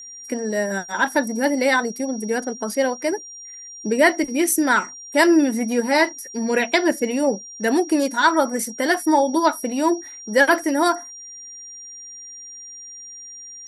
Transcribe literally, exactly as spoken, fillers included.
ال- عارفة الفيديوهات اللي هي على اليوتيوب، الفيديوهات القصيرة وكده، بجد بيسمع كم فيديوهات مرعبة في اليوم. ده ممكن يتعرض ل ستة آلاف موضوع في اليوم، لدرجة ان هو